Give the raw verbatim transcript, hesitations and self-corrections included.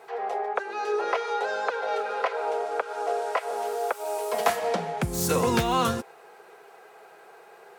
So long.